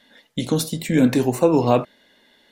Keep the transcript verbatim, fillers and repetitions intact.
Il constitue un terreau favorable